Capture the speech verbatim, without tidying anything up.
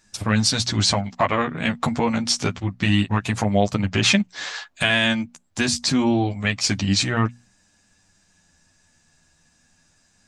for instance, to some other components that would be working for malt inhibition. And this tool makes it easier